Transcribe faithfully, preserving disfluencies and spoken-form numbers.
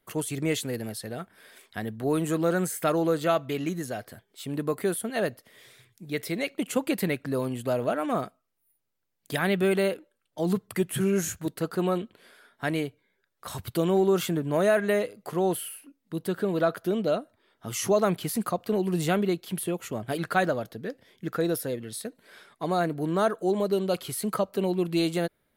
Kroos yirmi yaşındaydı mesela. Yani bu oyuncuların star olacağı belliydi zaten. Şimdi bakıyorsun evet yetenekli, çok yetenekli oyuncular var ama yani böyle alıp götürür bu takımın hani kaptanı olur. Şimdi Neuer'le Kroos bu takımı bıraktığında ha şu adam kesin kaptan olur diyeceğim bile kimse yok şu an. Ha İlkay da var tabii. İlkay'ı da sayabilirsin. Ama hani bunlar olmadığında kesin kaptan olur diyeceğim